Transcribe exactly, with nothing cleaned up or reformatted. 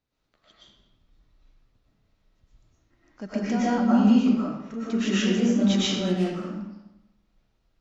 Капитан Америка против Железного человека.